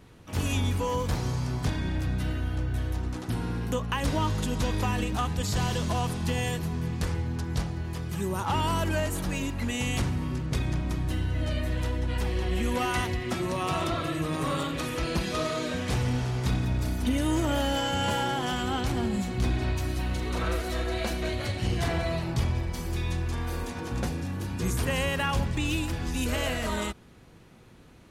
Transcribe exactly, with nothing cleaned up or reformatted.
Evil. Though I walk through the valley of the shadow of death, you are always with me. You are, you are, you are. You are. You said I will be the head.